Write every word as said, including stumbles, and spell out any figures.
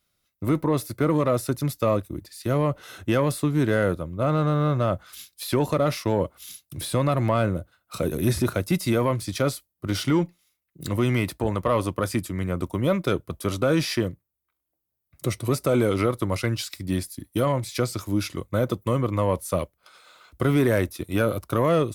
Вы просто первый раз с этим сталкиваетесь. Я, я вас уверяю, там, да-да-да-да-да, все хорошо, все нормально. Если хотите, я вам сейчас пришлю, вы имеете полное право запросить у меня документы, подтверждающие то, что вы стали жертвой мошеннических действий. Я вам сейчас их вышлю на этот номер на WhatsApp. Проверяйте. Я открываю